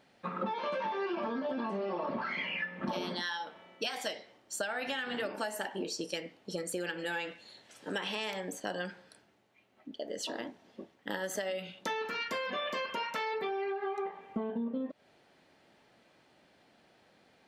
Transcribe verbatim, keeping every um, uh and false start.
And uh, yeah, so slower again. I'm gonna do a close up here so you can you can see what I'm doing. On my hands, hold on, get this right. Uh, so